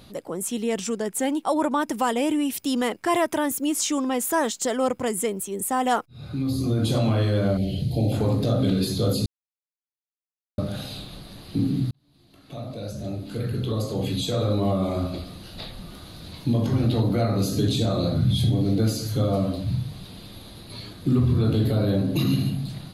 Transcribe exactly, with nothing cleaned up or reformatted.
De consilieri județeni a urmat Valeriu Iftime, care a transmis și un mesaj celor prezenți în sală. Nu sunt în cea mai confortabilă situație. Partea asta, încărcătura asta oficială, mă, mă pune într-o gardă specială și mă gândesc că lucrurile pe care